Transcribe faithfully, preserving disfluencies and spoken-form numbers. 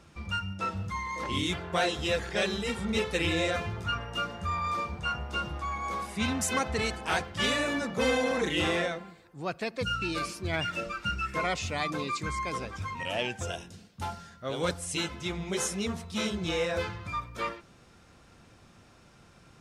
И поехали в метре фильм смотреть о кенгуре. Вот эта песня хороша, нечего сказать. Нравится? Вот сидим мы с ним в кине,